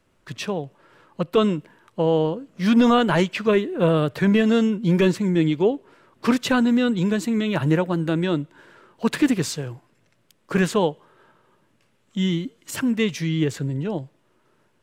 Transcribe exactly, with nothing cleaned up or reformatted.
그렇죠? 어떤 어, 유능한 아이큐가 어, 되면은 인간 생명이고 그렇지 않으면 인간 생명이 아니라고 한다면 어떻게 되겠어요? 그래서 이 상대주의에서는요,